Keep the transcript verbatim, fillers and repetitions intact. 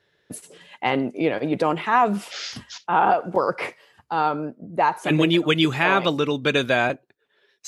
and you know you don't have uh, work. Um, that's and when you when you have point. a little bit of that